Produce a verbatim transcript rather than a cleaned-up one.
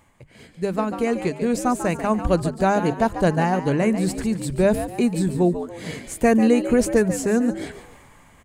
devant quelques deux cent cinquante producteurs et partenaires de l'industrie du bœuf et du veau. Stanley Christensen